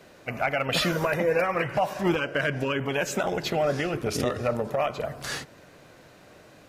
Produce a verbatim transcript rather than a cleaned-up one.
I got a machine in my hand, and I'm going to puff through that bad boy, but that's not what you want to do with this type of project.